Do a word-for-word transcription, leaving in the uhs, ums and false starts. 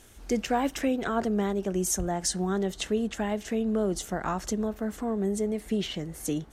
The drivetrain automatically selects one of three drivetrain modes for optimal performance and efficiency.